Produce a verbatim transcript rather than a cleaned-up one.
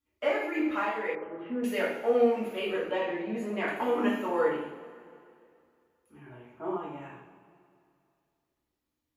Every pirate can choose their own favorite letter using their own authority. And they're like, oh yeah.